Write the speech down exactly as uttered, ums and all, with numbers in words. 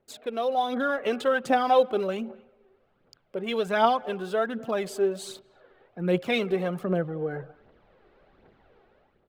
could no longer enter a town openly, but he was out in deserted places, and they came to him from everywhere.